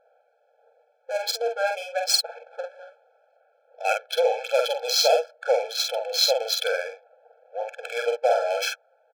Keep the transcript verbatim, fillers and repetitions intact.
There's never any respite from her. I'm told that on the south coast on a summer's day, one can hear the barrage